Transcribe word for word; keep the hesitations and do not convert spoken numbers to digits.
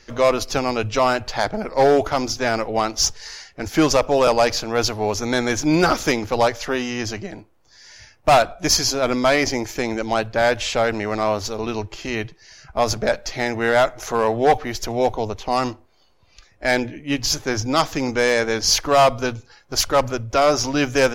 God has turned on a giant tap and it all comes down at once and fills up all our lakes and reservoirs, and then there's nothing for like three years again. But this is an amazing thing that my dad showed me when I was a little kid. I was about ten. We were out for a walk. We used to walk all the time. And you just, there's nothing there. There's scrub. The, the scrub that does live there,